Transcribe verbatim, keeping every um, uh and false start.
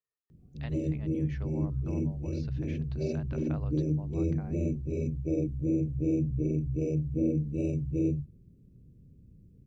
Anything unusual or abnormal was sufficient to send a fellow to Molokai.